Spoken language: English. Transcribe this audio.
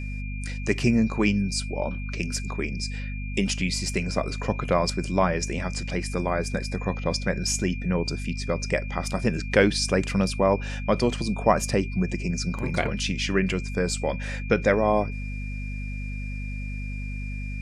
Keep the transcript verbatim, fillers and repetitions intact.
The King and Queens one, Kings and Queens, introduces things like there's crocodiles with lyres that you have to place the lyres next to the crocodiles to make them sleep in order for you to be able to get past. And I think there's ghosts later on as well. My daughter wasn't quite as taken with the Kings and Queens okay. one. She, she enjoyed the first one. But there are